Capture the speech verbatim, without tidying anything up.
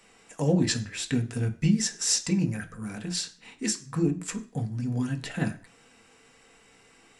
I always understood that a bee's stinging apparatus is good for only one attack.